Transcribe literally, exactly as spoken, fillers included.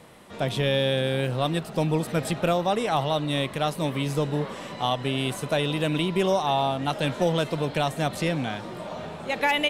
Takže hlavně tu tombolu jsme připravovali a hlavně krásnou výzdobu, aby se tady lidem líbilo a na ten pohled to bylo krásné a příjemné. Jaká je